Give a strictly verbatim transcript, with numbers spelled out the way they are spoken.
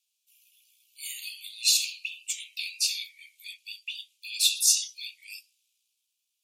二楼以上平均单价约为每坪八十七万元。